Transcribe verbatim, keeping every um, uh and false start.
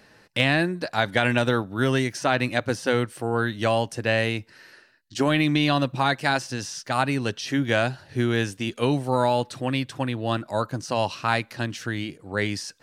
And I've got another really exciting episode for y'all today. Joining me on the podcast is Scotty Lechuga, who is the overall twenty twenty-one Arkansas High Country Race